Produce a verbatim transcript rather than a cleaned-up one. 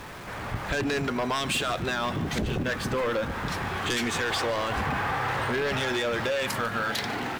Heading into my mom's shop now, which is next door to Jamie's hair salon. We were in here the other day for her